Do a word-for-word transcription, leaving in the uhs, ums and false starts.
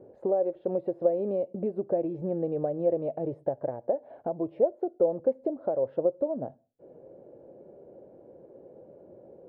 славившемуся своими безукоризненными манерами аристократа, обучаться тонкостям хорошего тона.